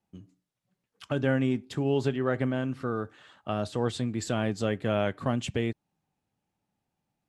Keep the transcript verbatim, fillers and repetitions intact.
Are there any tools that you recommend for uh, sourcing besides like uh, Crunchbase?